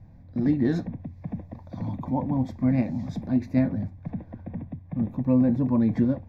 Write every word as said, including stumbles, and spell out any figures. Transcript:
leaders are quite well spread out, spaced out there, and a couple of lengths up on each other.